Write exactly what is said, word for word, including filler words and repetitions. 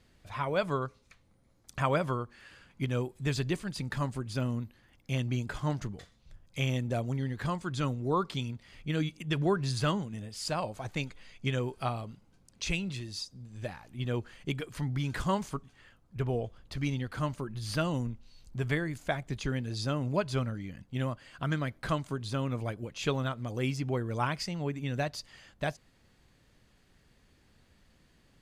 However, however, you know, there's a difference in comfort zone and being comfortable. And uh, when you're in your comfort zone working, you know, the word zone in itself, I think, you know, um, changes that, you know, it go from being comfortable to being in your comfort zone. The very fact that you're in a zone, what zone are you in? You know, I'm in my comfort zone of like what, chilling out in my lazy boy, relaxing. Well, you know, that's, that's,